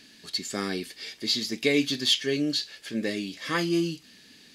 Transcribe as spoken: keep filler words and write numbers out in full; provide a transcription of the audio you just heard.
forty-five. This is the gauge of the strings from the high E